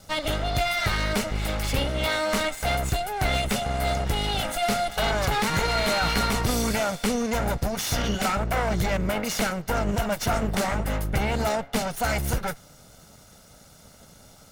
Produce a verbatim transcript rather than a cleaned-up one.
姑娘，我不是狼，二也没你想的那么猖狂，别老躲在这个